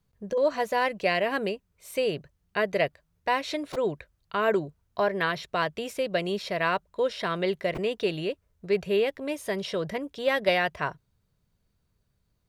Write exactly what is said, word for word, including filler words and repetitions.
दो हजार ग्यारह में सेब, अदरक, पैशन फ़्रूट, आड़ू और नाशपाती से बनी शराब को शामिल करने के लिए विधेयक में संशोधन किया गया था।